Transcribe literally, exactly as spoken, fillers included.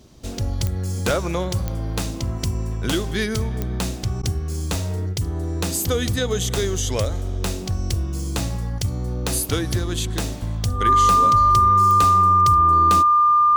Давно любил, с той девочкой ушла, с той девочкой пришла.